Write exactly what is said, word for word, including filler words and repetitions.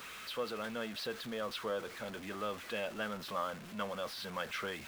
Was it? I know you've said to me elsewhere that kind of you loved uh, Lennon's line, "No one else is in my tree."